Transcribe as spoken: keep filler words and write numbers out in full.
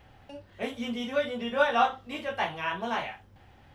เฮ้ยยินดีด้วยยินดีด้วยแล้วนี่จะแต่งงานเมื่อไหร่อ่ะ